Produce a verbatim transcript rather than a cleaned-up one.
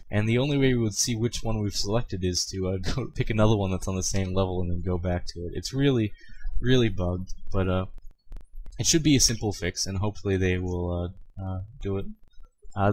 And the only way we would see which one we've selected is to uh, go pick another one that's on the same level and then go back to it. It's really, really bugged, but uh, it should be a simple fix, and hopefully they will uh, uh, do it.